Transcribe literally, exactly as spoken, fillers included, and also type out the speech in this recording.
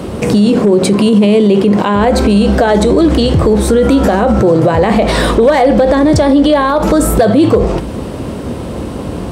की हो चुकी है, लेकिन आज भी काजोल की खूबसूरती का बोलबाला है। वेल बताना चाहेंगे आप सभी को